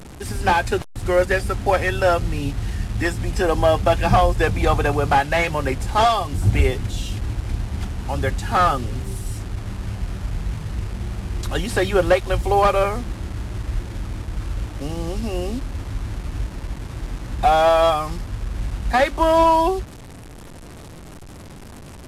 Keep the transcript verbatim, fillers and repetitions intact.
This is not to the girls that support and love me. This be to the motherfucking hoes that be over there with my name on their tongues, bitch. On their tongues. Oh, you say you in Lakeland, Florida? Mm-hmm. Um, hey, boo.